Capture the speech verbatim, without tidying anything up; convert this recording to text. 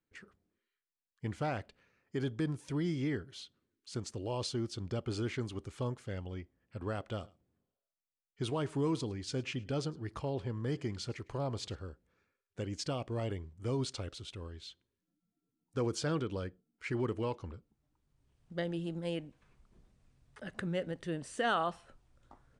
In fact, it had been three years since the lawsuits and depositions with the Funk family had wrapped up. His wife Rosalie said she doesn't recall him making such a promise to her that he'd stop writing those types of stories, though it sounded like she would have welcomed it. Maybe he made a commitment to himself